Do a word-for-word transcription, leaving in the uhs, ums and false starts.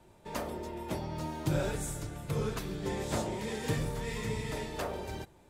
بس كل شيء فيك